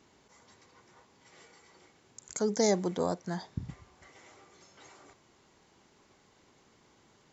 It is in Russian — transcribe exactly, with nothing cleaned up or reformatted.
когда я буду одна